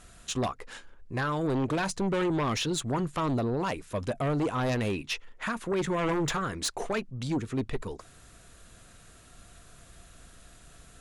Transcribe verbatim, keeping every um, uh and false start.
Look, now in Glastonbury marshes one found the life of the early Iron Age, halfway to our own times, quite beautifully pickled.